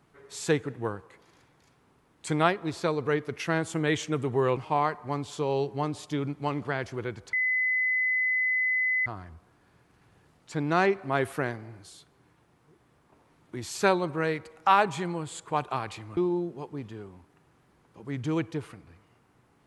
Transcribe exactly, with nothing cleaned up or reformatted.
sacred work. Tonight we celebrate the transformation of the world, heart, one soul, one student, one graduate at a time. Tonight, my friends, we celebrate agimus quod agimus. Do what we do, but we do it differently.